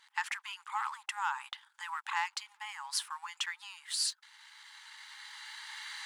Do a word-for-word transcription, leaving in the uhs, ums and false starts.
After being partly dried, they were packed in bales for winter use.